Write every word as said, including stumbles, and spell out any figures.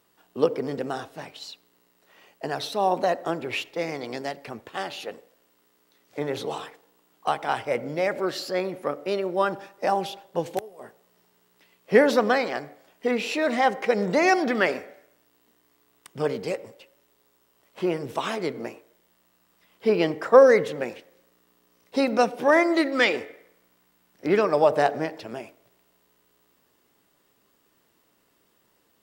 looking into my face. And I saw that understanding and that compassion in his life like I had never seen from anyone else before. Here's a man who should have condemned me, but he didn't. He invited me. He encouraged me. He befriended me. You don't know what that meant to me.